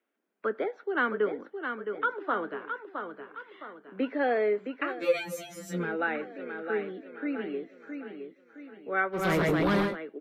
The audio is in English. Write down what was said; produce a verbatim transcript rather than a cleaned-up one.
But that's what I'm but doing. That's what I'm doing. I'm a follow God. I'm a follow God. I'm a follow God. Because because I've been in seasons in my life, in my life, previous, previous, where I was like, like, like, like